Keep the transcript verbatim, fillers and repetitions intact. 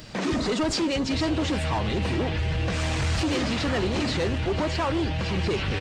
谁说七年级生都是草莓族？七年级生的林依晨活泼俏丽，亲切可爱。